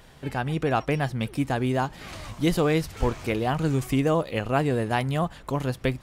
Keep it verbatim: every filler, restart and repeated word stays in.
a mí, pero apenas me quita vida, y eso es porque le han reducido el radio de daño con respecto